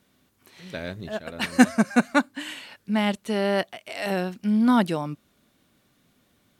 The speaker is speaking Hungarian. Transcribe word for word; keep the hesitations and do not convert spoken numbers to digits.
De, nincs ellenem. Mert ö, ö, nagyon